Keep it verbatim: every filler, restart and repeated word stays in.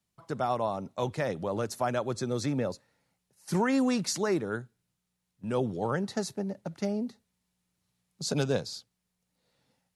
about on, okay, well, let's find out what's in those emails. Three weeks later, no warrant has been obtained. Listen to this.